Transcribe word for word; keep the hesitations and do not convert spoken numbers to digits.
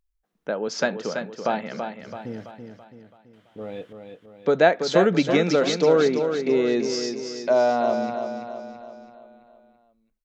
that was sent that was to sent him to by him. By him. By him. Yeah. Right, right, right. But that but sort that of begins, begins our story, our story is um,